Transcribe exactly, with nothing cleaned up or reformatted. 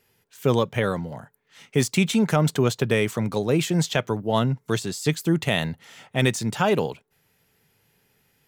Philip Paramore. His teaching comes to us today from Galatians chapter one, verses six through ten, and it's entitled,